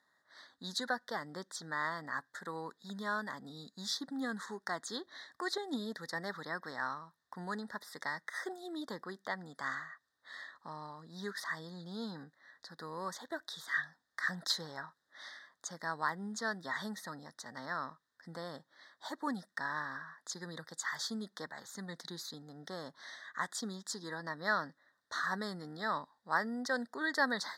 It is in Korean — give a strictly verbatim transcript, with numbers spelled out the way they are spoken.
이 주밖에 안 됐지만 앞으로 이 년 아니 이십 년 후까지 꾸준히 도전해 보려고요. 굿모닝 팝스가 큰 힘이 되고 있답니다. 어, 이육사일 님, 저도 새벽 기상 강추해요. 제가 완전 야행성이었잖아요. 근데 해보니까 지금 이렇게 자신 있게 말씀을 드릴 수 있는 게 아침 일찍 일어나면 밤에는요 완전 꿀잠을 잘